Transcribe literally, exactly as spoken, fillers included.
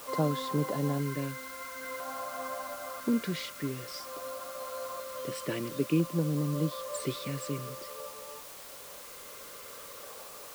Tausch miteinander. Und du spürst, dass deine Begegnungen im Licht sicher sind.